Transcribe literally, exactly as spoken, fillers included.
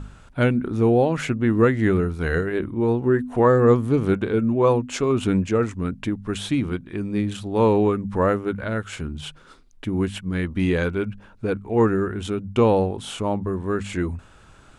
And though all should be regular there, it will require a vivid and well-chosen judgment to perceive it in these low and private actions, to which may be added that order is a dull, somber virtue.